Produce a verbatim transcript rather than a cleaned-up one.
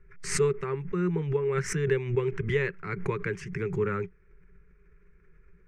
So tanpa membuang masa dan membuang tebiat, aku akan ceritakan korang